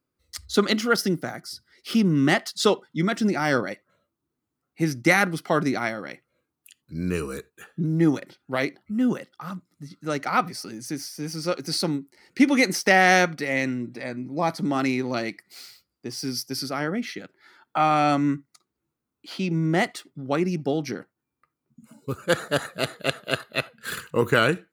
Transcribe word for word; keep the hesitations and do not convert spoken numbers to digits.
some interesting facts. He met, so you mentioned the I R A. His dad was part of the I R A. Knew it. Knew it, right? Knew it. Um, like, obviously, this is, this is, this is some people getting stabbed and, and lots of money. Like, this is, this is I R A shit. Um, he met Whitey Bulger. Okay.